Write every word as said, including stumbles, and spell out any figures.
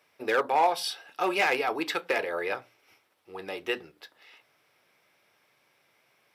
Their boss, oh yeah, yeah, we took that area, when they didn't.